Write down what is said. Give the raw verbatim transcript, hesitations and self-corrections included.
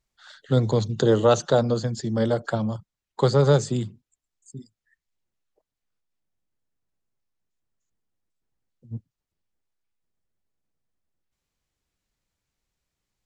Lo encontré rascándose encima de la cama. Cosas así. Sí.